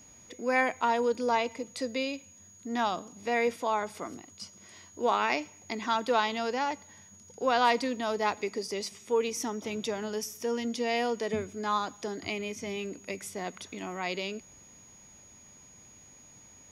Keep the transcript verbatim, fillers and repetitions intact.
Where I would like it to be? No, very far from it. Why? And how do I know that? Well, I do know that because there's forty-something journalists still in jail that have not done anything except, you know, writing.